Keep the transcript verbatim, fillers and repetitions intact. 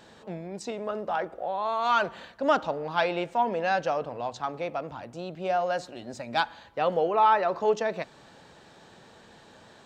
五千蚊大關。咁啊，同系列方面咧，仲有同洛杉磯品牌 D P L S 聯乘㗎，有帽啦，有 coat jacket。